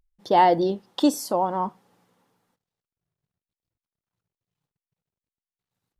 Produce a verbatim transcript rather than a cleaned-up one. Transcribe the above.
Piedi, chi sono?